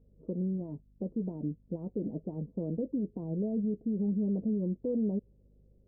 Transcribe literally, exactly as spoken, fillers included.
คนนี้อ่ะปัจจุบันแล้วเป็นอาจารย์สอนได้ปีปลายแล้วอยู่ที่โรงเรียนมัธยมต้นใน